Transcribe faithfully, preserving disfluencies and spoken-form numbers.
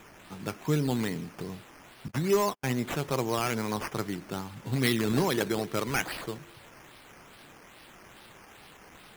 da quel momento Dio ha iniziato a lavorare nella nostra vita, o meglio noi gli abbiamo permesso.